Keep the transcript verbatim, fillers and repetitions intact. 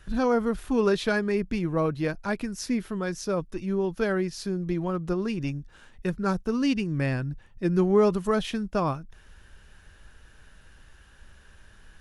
However foolish I may be, Rodya, I can see for myself that you will very soon be one of the leading, if not the leading man, in the world of Russian thought.